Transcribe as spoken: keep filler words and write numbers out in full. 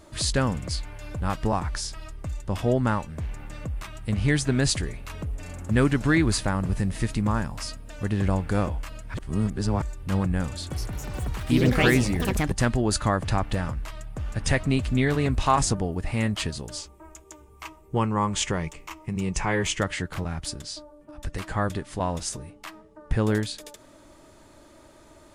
Stones, not blocks. The whole mountain. And here's the mystery. No debris was found within fifty miles. Where did it all go? No one knows. Even crazier, the temple was carved top down. A technique nearly impossible with hand chisels. One wrong strike, and the entire structure collapses. But they carved it flawlessly. Pillars,